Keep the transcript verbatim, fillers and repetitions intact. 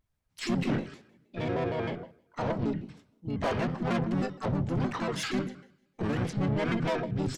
Çünkü ee, abi dayak vardı ama buna karşı öğretmenlere de biz